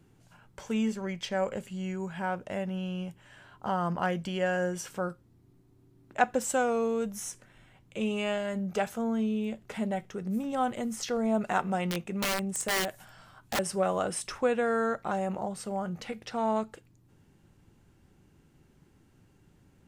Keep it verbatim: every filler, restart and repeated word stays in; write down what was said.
please reach out if you have any um, ideas for episodes, and definitely connect with me on Instagram at My Naked Mindset, as well as Twitter. I am also on TikTok.